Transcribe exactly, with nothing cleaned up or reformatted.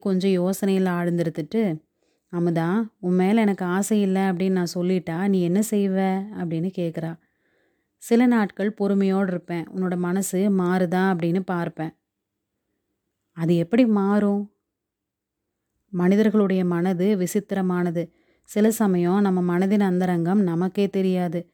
கொஞ்சம் யோசனையில் ஆழ்ந்திருத்துட்டு, அமுதா, உன் மேலே எனக்கு ஆசை இல்லை அப்படின்னு நான் சொல்லிட்டா நீ என்ன செய்வ அப்படின்னு கேட்குறா. சில நாட்கள் பொறுமையோடு இருப்பேன், உன்னோட மனசு மாறுதா அப்படின்னு பார்ப்பேன். அது எப்படி மாறும்? மனிதர்களுடைய மனது விசித்திரமானது. சில சமயம் நம்ம மனதின் அந்தரங்கம் நமக்கே தெரியாது.